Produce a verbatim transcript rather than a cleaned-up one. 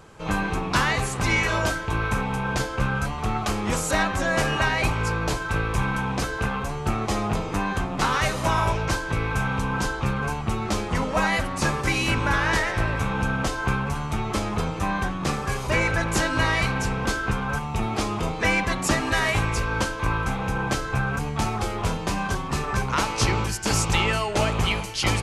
I steal your satellite. I want your wife to be mine. Baby tonight, baby tonight, I'll choose to steal what you choose.